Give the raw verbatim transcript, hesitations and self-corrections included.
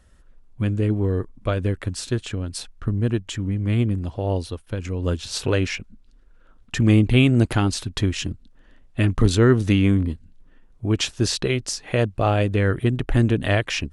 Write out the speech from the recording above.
when they were, by their constituents, permitted to remain in the halls of federal legislation, to maintain the Constitution and preserve the Union, which the states had by their independent action